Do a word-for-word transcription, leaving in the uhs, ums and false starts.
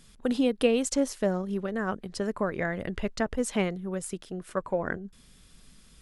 When he had gazed his fill, he went out into the courtyard and picked up his hen, who was seeking for corn.